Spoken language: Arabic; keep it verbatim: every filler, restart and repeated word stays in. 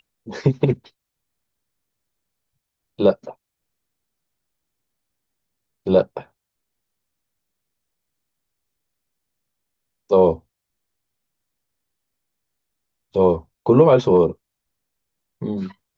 لا. لا. اه. اه كلهم عيال صغيرة. مم.